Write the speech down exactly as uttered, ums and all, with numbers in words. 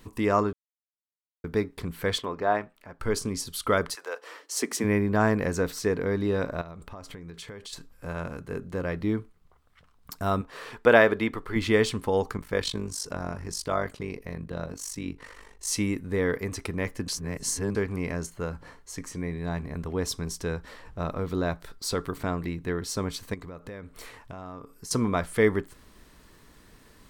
theology. A big confessional guy. I personally subscribe to the sixteen eighty-nine, as I've said earlier, um, pastoring the church uh, that, that I do. Um, but I have a deep appreciation for all confessions uh, historically, and uh, see see their interconnectedness, certainly as the sixteen eighty-nine and the Westminster uh, overlap so profoundly. There is so much to think about there. Uh, some of my favorite